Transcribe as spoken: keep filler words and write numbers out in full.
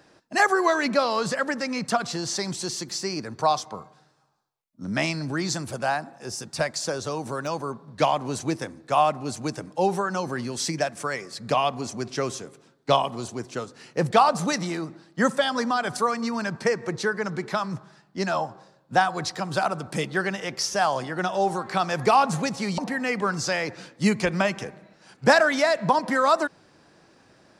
And everywhere he goes, everything he touches seems to succeed and prosper. The main reason for that is the text says over and over, God was with him. God was with him. Over and over, you'll see that phrase, God was with Joseph. God was with Joseph. If God's with you, your family might have thrown you in a pit, but you're going to become, you know, that which comes out of the pit. You're going to excel. You're going to overcome. If God's with you, bump your neighbor and say, you can make it. Better yet, bump your other